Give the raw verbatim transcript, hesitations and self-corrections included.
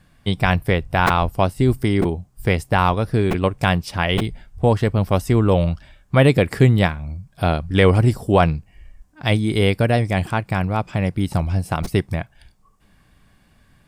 มีการเฟดดาวน์ฟอสซิลฟิวเฟสดาวน์ก็คือลดการใช้พวกเชื้อเพลิงฟอสซิลลงไม่ได้เกิดขึ้นอย่าง เอ่อ เร็วเท่าที่ควร ไอ อี เอ ก็ได้มีการคาดการณ์ว่าภายในปีสองพันสามสิบเนี่ย